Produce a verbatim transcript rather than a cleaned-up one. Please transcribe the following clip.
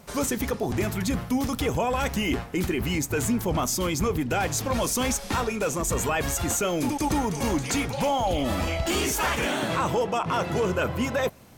Você fica por dentro de tudo que rola aqui. Entrevistas, informações, novidades, promoções, além das nossas lives que são tudo de bom. Instagram, arroba A Cor da Vida.